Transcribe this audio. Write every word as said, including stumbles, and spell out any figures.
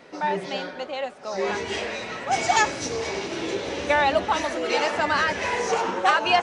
First main potatoes go on. Girl, look how much food in the summer. Obvious.